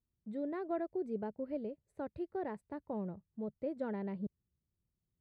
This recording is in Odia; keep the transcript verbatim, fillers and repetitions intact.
ଜୁନାଗଡ଼କୁ ଯିବାକୁ ହେଲେ ସଠିକ ରାସ୍ତା କ'ଣ ମୋତେ ଜଣା ନାହିଁ ।